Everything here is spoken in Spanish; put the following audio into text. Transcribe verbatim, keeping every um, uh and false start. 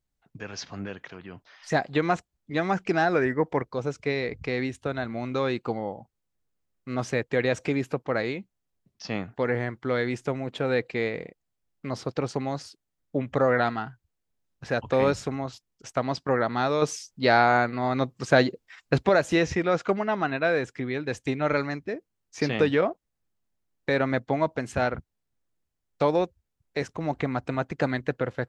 de responder, creo yo. O sea, yo más, yo más que nada lo digo por cosas que, que he visto en el mundo y como, no sé, teorías que he visto por ahí. Sí, Por ejemplo, he visto mucho de que nosotros somos un programa. O sea, ok, todos somos, estamos programados, ya no, no, o sea, es por así decirlo, es como una manera de describir el destino realmente, siento sí, yo, pero me pongo a pensar, todo es como que matemáticamente perfecto.